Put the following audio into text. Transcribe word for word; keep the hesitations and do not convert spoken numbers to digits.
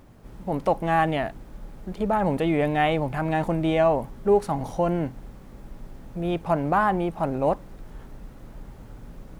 ผมตกงานเนี่ยที่บ้านผมจะอยู่ยังไงผมทำงานคนเดียวลูกสองคนมีผ่อนบ้านมีผ่อนรถ